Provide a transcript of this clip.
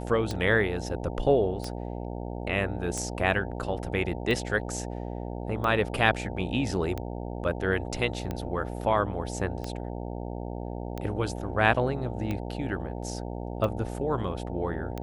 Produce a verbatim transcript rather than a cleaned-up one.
frozen areas at the poles and the scattered cultivated districts, they might have captured me easily, but their intentions were far more sinister. It was the rattling of the accoutrements of the foremost warrior